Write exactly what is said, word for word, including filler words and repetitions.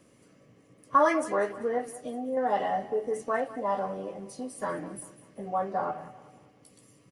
Hollingsworth lives in Murrieta with his wife Natalie and two sons and one daughter.